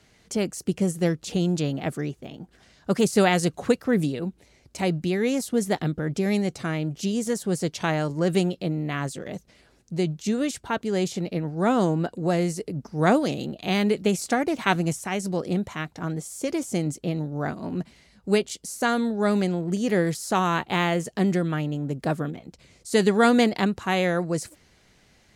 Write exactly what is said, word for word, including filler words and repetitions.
Politics because they're changing everything. Okay, so as a quick review, Tiberius was the emperor during the time Jesus was a child living in Nazareth. The Jewish population in Rome was growing, and they started having a sizable impact on the citizens in Rome, which some Roman leaders saw as undermining the government. So the Roman Empire was